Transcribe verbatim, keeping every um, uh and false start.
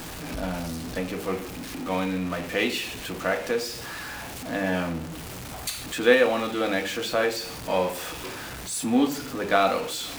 Um, thank you for going in my page to practice. Um, today I want to do an exercise of smooth legatos.